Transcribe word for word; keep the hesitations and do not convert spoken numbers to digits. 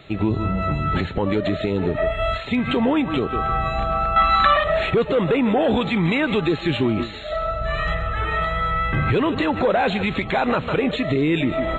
Respondeu dizendo: sinto muito. Eu também morro de medo desse juiz. Eu não tenho coragem de ficar na frente dele.